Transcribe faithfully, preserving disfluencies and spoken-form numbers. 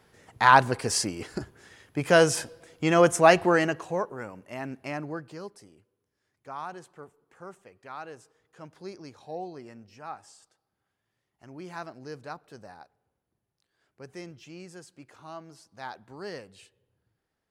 advocacy. Because, you know, it's like we're in a courtroom and, and we're guilty. God is per- perfect. God is completely holy and just. And we haven't lived up to that. But then Jesus becomes that bridge